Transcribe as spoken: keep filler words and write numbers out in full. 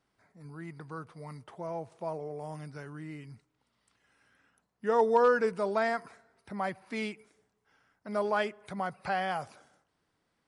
and read to verse one twelve. Follow along as I read. Your word is a lamp to my feet and a light to my path.